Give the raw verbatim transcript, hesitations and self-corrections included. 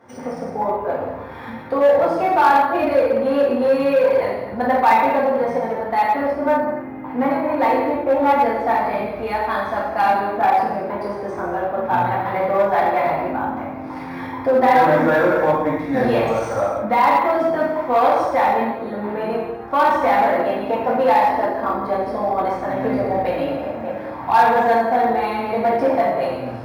इसको सपोर्ट करो। तो उसके बाद फिर ये ये मतलब पार्टी का तो जैसे मैंने बताया, फिर उसके बाद मैंने अपनी लाइफ में पहला जलसा अटेंड किया खान साहब का, जो पच्चीस दिसंबर को था, मैंने दो हजार ग्यारह की बात है। तो that was yes that was the first time, मेरी फर्स्ट एवर, यानी कि कभी आज तक हम जलसों और इस तरह की जगहों पे नहीं गए थे, और वजंतर में मेरे बच्चे तक गए।